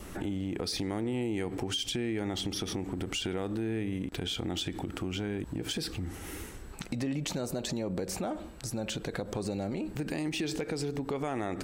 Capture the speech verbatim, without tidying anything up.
I o Simonie, i o puszczy, i o naszym stosunku do przyrody, i też o naszej kulturze, i o wszystkim. Idylliczna znaczy nieobecna? Znaczy taka poza nami? Wydaje mi się, że taka zredukowana.